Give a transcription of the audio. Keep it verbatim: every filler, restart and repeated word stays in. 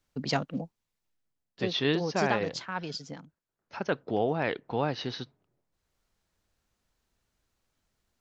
会比较多。对，其实我知道的差别是这样。他在国外，国外其实